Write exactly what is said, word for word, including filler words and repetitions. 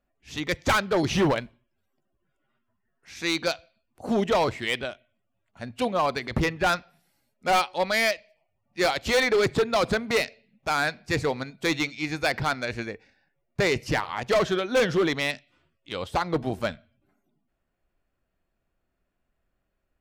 是一个战斗新闻，是一个护教学的很重要的一个篇章。那我们也要竭力的为真道争辩。当然，这是我们最近一直在看的是这对假教师的论述里面有三个部分。